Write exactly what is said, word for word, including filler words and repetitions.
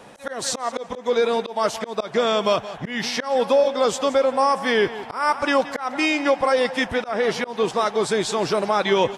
Defensável para o goleirão do Vascão da Gama. Michel Douglas, número nove. Abre o caminho para a equipe da região dos Lagos em São Januário.